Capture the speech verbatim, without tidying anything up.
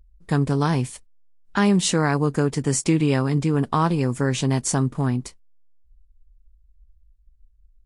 come to life. I am sure I will go to the studio and do an audio version at some point.